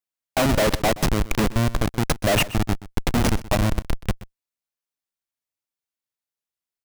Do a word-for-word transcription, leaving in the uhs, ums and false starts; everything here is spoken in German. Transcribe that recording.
einen Beitrag zu geben, zum Beispiel